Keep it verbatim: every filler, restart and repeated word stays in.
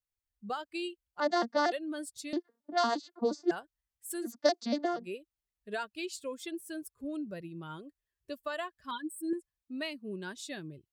باقٕے اداکارن منٛز چھِ راج کھوسلا سٕنٛز کچے دھاگے، راکیش روشن سٕنٛز خوٗن بٔری مانگ تہٕ فرح خان سٕنٛز میں ہوں نا شٲمِل۔